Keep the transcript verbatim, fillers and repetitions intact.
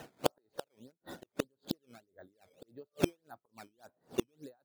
parte de esa reunión es que ellos quieren la legalidad, ellos quieren la formalidad, ellos le hacen